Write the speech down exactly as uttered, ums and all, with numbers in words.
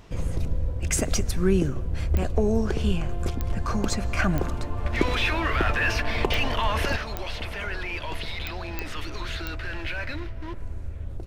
Except it's real. They're all here. The court of Camelot. You're sure about this? King Arthur, who wast verily of ye loins of Uther Pendragon?